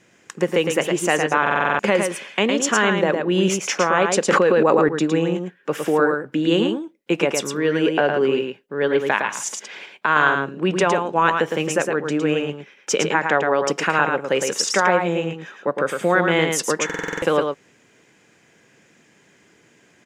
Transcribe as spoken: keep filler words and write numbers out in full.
the things that he says about it. Because anytime that we try to put what we're doing before being, it gets really ugly really fast. Um, we don't want the things that we're doing to impact our world to come out of a place of striving or performance or trying to fill a